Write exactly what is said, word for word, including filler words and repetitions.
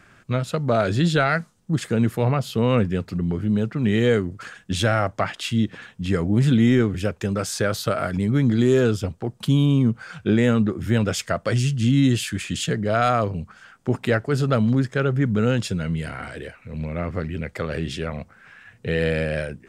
nessa base. E já buscando informações dentro do movimento negro, já a partir de alguns livros, já tendo acesso à língua inglesa um pouquinho, lendo, vendo as capas de discos que chegavam, porque a coisa da música era vibrante na minha área. Eu morava ali naquela região é,